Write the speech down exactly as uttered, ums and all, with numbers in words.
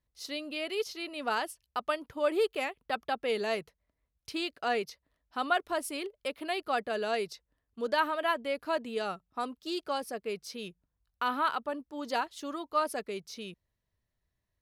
शृंगेरी श्रीनिवास अपन ठोड़ीकेँ टपटपेलथि, ठीक अछि, हमर फसिल एखनहि कटल अछि, मुदा हमरा देखय दिअ हम की कऽ सकैत छी, अहाँ अपन पूजा शुरू कऽ सकैत छी।